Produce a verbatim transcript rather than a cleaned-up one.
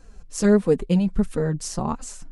Serve with any preferred sauce.